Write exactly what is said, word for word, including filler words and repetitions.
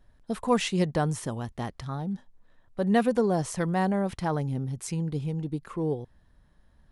Of course she had done so at that time, but nevertheless her manner of telling him had seemed to him to be cruel.